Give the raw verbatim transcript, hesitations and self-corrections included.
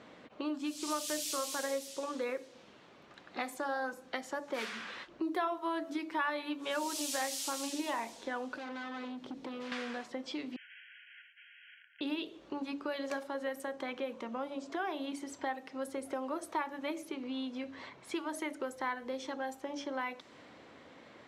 indique uma pessoa para responder essa, essa tag. Então eu vou indicar aí Meu Universo Familiar, que é um canal aí que tem bastante vídeo. E indico eles a fazer essa tag aí, tá bom, gente? Então é isso, espero que vocês tenham gostado desse vídeo. Se vocês gostaram, deixa bastante like.